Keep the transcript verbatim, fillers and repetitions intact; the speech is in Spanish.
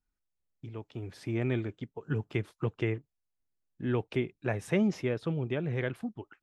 y lo que incide en el equipo, lo que, lo que, lo que, la esencia de esos mundiales era el fútbol.